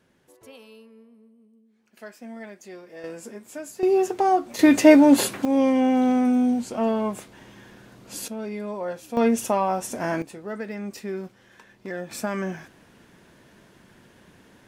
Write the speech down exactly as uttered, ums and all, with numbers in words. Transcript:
First thing we're going to do is, it says to use about two tablespoons of soy or soy sauce and to rub it into your salmon.